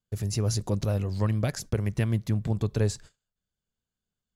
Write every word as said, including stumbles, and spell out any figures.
defensivas en contra de los running backs. Permitían veintiuno punto tres